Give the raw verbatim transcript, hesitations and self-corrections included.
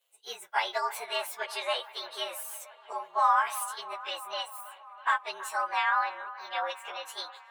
is vital to this, which is, I think, is lost in the business up until now, and, you know, it's going to take